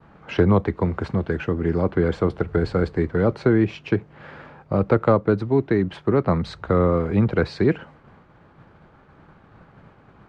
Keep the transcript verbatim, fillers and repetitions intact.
šie notikumi, kas notiek šobrīd Latvijā, ir savstarpēji saistīti vai atsevišķi. Tā kā pēc būtības, protams, ka interesi ir.